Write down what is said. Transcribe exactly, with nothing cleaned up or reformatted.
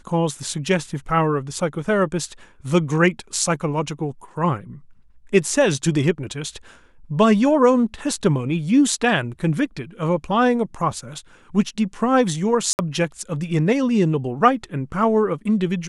calls the suggestive power of the psychotherapist the great psychological crime. It says to the hypnotist, "By your own testimony you stand convicted of applying a process which deprives your subjects of the inalienable right and power of individual